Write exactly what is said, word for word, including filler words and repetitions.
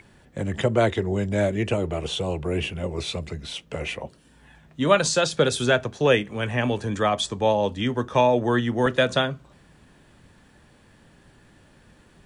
And to come back and win that, you talk about a celebration, that was something special. Yoenis Cespedes was at the plate when Hamilton drops the ball. Do you recall where you were at that time?